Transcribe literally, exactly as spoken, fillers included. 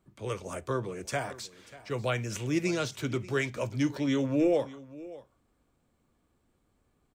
political hyperbole attacks, Joe Biden is leading us to the brink of nuclear war.